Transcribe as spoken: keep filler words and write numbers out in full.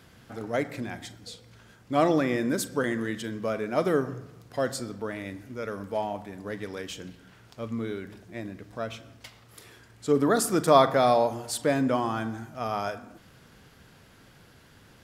The right connections, not only in this brain region, but in other parts of the brain that are involved in regulation of mood and in depression. So the rest of the talk I'll spend on uh,